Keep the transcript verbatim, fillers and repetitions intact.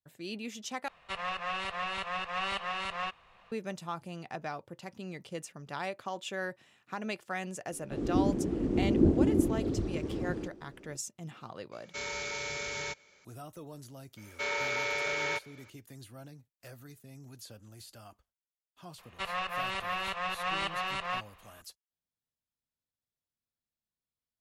feed, you should check out. We've been talking about protecting your kids from diet culture, how to make friends as an adult, and what it's like to be a character actress in Hollywood. Without the ones like you, who work to keep things running, everything would suddenly stop. Hospitals, factories, schools, and power plants.